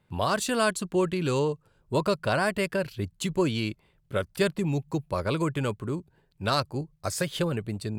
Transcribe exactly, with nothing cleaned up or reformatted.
Martial arts పోటీలో ఒక కరాటేకా రెచ్చిపోయి, ప్రత్యర్థి ముక్కు పగలగొట్టినప్పుడు నాకు అసహ్యమనిపించింది.